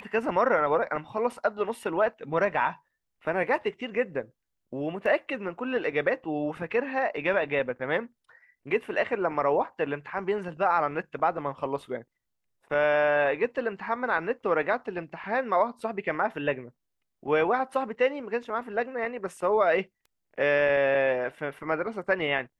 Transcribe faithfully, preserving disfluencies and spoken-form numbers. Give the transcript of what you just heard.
كذا مره، انا براجع، انا مخلص قبل نص الوقت مراجعه، فانا رجعت كتير جدا ومتاكد من كل الاجابات وفاكرها اجابه اجابه تمام. جيت في الاخر لما روحت، الامتحان بينزل بقى على النت بعد ما نخلصه يعني، فجبت الامتحان من على النت ورجعت الامتحان مع واحد صاحبي كان معايا في اللجنه، وواحد صاحبي تاني ما كانش معايا في اللجنه يعني، بس هو ايه، آه في في مدرسه تانية يعني.